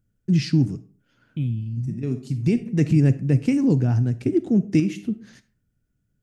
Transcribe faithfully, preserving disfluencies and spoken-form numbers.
de chuva. Sim. Entendeu? Que dentro daquele, daquele lugar, naquele contexto,